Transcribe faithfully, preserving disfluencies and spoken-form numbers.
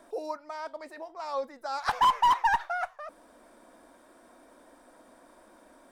พูดมากก็ไม่ใช่พวกเราสิจ๊ะ